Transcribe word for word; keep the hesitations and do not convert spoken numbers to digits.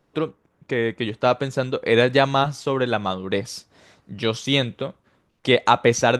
Otro que, que yo estaba pensando era ya más sobre la madurez. Yo siento que a pesar